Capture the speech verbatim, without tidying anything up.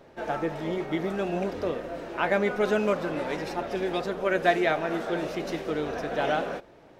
তাদের বিভিন্ন মুহূর্ত আগামী প্রজন্মের জন্য এই যে সাতচল্লিশ বছর পরে দাঁড়িয়ে আমাদের শরীর শিরশির করে উঠছে, যারা